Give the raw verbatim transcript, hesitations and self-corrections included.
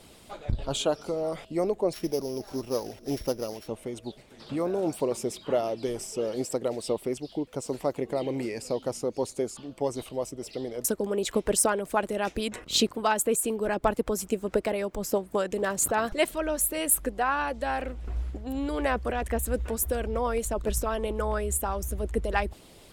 Așa că eu nu consider un lucru rău Instagram-ul sau Facebook. Eu nu îmi folosesc prea des Instagram-ul sau Facebook-ul ca să-mi fac reclamă mie sau ca să postez poze frumoase despre mine. Să comunici cu o persoană foarte rapid și cumva asta e singura parte pozitivă pe care eu pot să o văd în asta. Le folosesc, da, dar nu neapărat ca să văd postări noi sau persoane noi sau să văd câte like.